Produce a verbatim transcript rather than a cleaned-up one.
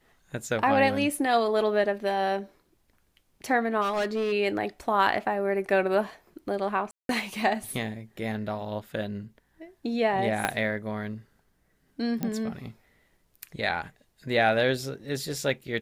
That's so funny. I would at least know a little bit of the terminology and like plot if I were to go to the little house, I guess. Yeah, Gandalf and yes. yeah, Aragorn. Mm-hmm. That's funny. Yeah. Yeah, there's it's just like your